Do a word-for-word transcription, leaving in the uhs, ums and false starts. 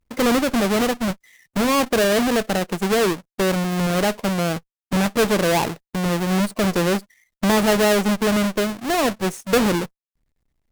que lo único que me decían era como, no, pero déjelo para que siga ahí, pero no era como un apoyo real, como unos consejos más allá de simplemente, no, pues déjelo.